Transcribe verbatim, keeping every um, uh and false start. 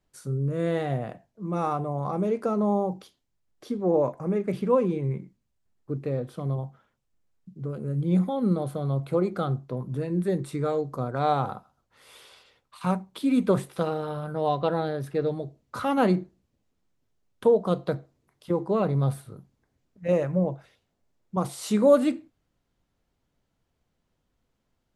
ですね。まあ、あの、アメリカのき規模、アメリカ広いくて、その、ど日本のその距離感と全然違うから、はっきりとしたのはわからないですけども、かなり遠かった記憶はあります。ええ、もう、まあ、よん、ごじ、